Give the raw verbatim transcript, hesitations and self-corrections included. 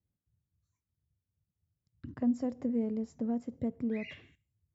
концерт велес двадцать пять лет